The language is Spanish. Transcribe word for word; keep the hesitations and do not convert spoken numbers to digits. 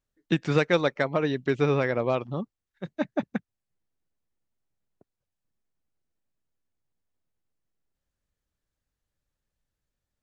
Y tú sacas la cámara y empiezas a grabar, ¿no?